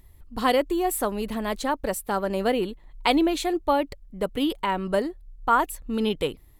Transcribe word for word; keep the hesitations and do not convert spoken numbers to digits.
भारतीय संविधानाच्या प्रस्तावनेवरील ॲनिमेशनपट द प्रीॲम्बल पाच मिनिटे